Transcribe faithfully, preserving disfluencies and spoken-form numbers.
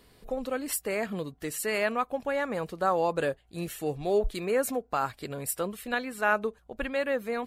O controle externo do T C E no acompanhamento da obra e informou que, mesmo o parque não estando finalizado, o primeiro evento